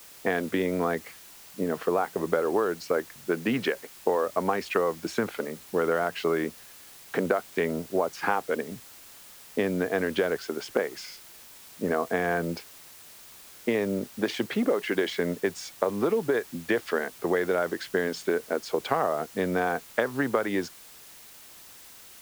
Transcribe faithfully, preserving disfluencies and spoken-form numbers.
and being like, you know, for lack of a better words, like the D J or a maestro of the symphony, where they're actually conducting what's happening in the energetics of the space, you know. And in the Shipibo tradition, it's a little bit different, the way that I've experienced it at Soltara, in that everybody is